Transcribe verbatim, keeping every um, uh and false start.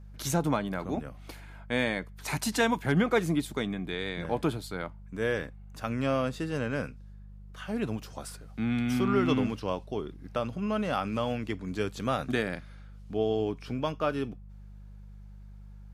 기사도 많이 나고. 그럼요. 예, 자칫 잘못 별명까지 생길 수가 있는데 네. 어떠셨어요? 네, 작년 시즌에는 타율이 너무 좋았어요. 음. 출루율도 너무 좋았고 일단 홈런이 안 나온 게 문제였지만 네. 뭐 중반까지